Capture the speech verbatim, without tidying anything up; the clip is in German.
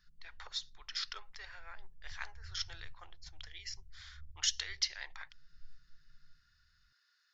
Der Postbote stürmte herein, rannte so schnell er konnte zum Tresen und stellte ein Paket.